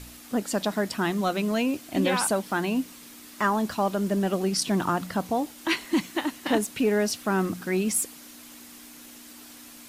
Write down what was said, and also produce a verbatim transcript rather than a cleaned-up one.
like such a hard time lovingly, and yeah. they're so funny. Alan called them the Middle Eastern odd couple because Peter is from Greece.